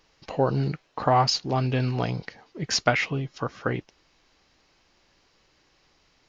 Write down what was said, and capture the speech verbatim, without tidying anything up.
Important cross-London link, especially for freight.